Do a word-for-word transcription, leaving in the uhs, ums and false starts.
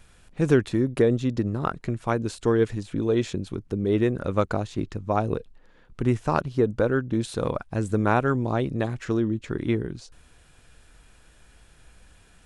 Hitherto, Genji did not confide the story of his relations with the Maiden of Akashi to Violet, but he thought he had better do so, as the matter might naturally reach her ears.